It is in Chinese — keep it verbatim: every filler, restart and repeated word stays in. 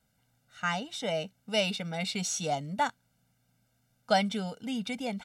海水为什么是咸的？关注荔枝电台。